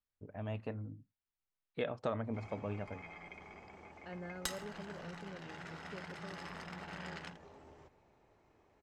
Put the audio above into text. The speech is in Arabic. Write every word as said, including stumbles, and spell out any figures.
الأماكن. إيه أكتر أماكن بتفضليها طيب؟ انا برضه بحب الاماكن اللي فيها فيها